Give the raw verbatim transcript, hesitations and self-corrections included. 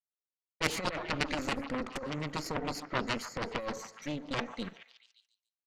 Special activities include community service projects such as tree planting.